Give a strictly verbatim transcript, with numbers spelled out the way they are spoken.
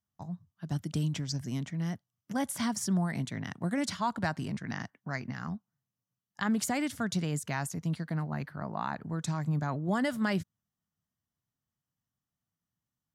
about the dangers of the internet. Let's have some more internet. We're going to talk about the internet right now. I'm excited for today's guest. I think you're going to like her a lot. We're talking about one of my